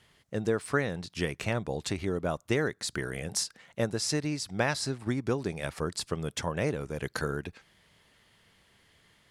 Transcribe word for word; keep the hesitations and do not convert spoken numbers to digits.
and their friend Jay Campbell to hear about their experience and the city's massive rebuilding efforts from the tornado that occurred.